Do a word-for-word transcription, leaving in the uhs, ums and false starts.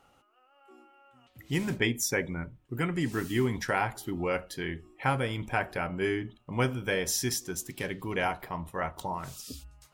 In the beats segment, we're going to be reviewing tracks we work to, how they impact our mood, and whether they assist us to get a good outcome for our clients.